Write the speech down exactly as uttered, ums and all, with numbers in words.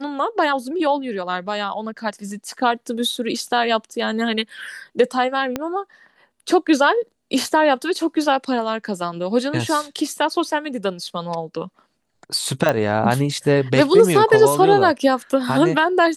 onunla bayağı uzun bir yol yürüyorlar. Bayağı ona kartvizit çıkarttı, bir sürü işler yaptı. Yani hani detay vermeyeyim ama çok güzel işler yaptı ve çok güzel paralar kazandı. Hocanın şu an Yes. kişisel sosyal medya danışmanı oldu. Süper ya. Hani işte Ve bunu beklemiyor, sadece kovalıyorlar. sorarak yaptı. Hani Ben ders